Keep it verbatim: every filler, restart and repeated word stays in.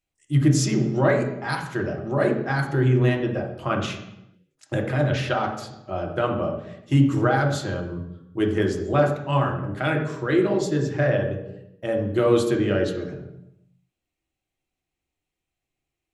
you could see right after that, right after he landed that punch that kind of shocked uh, Dumba, he grabs him with his left arm and kind of cradles his head and goes to the ice with him.